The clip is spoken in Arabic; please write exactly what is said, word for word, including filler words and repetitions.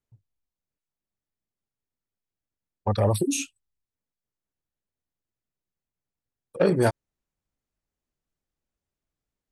ما تعرفوش؟ طيب